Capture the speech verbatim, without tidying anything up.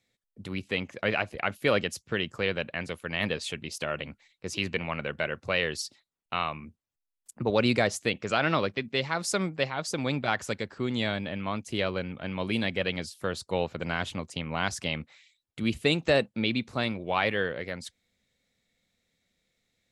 do we think, I, I, I feel like it's pretty clear that Enzo Fernandez should be starting because he's been one of their better players. Um, but what do you guys think? Because I don't know, like they, they have some, they have some wing backs like Acuna and, and Montiel and, and Molina getting his first goal for the national team last game. Do we think that maybe playing wider against